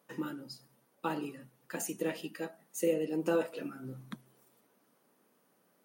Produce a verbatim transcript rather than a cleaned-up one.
las manos, pálida, casi trágica, se adelantaba exclamando: